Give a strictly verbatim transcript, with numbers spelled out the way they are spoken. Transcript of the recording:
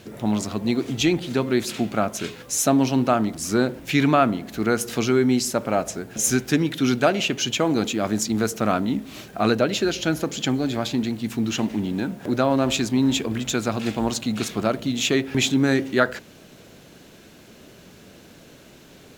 Pomorza Zachodniego i dzięki dobrej współpracy z samorządami, z firmami, które stworzyły miejsca pracy, z tymi, którzy dali się przyciągnąć, a więc inwestorami, ale dali się też często przyciągnąć właśnie dzięki funduszom unijnym, udało nam się zmienić oblicze zachodniopomorskiej gospodarki i dzisiaj myślimy, jak